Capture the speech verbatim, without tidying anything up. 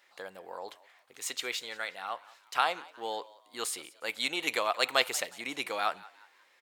there in the world, like the situation you're in right now, time will, you'll see. Like, you need to go out, like Micah said, you need to go out and